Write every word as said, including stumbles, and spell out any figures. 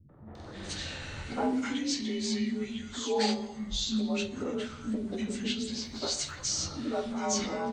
Felicity Z, we use drones to monitor infectious disease threats. That's how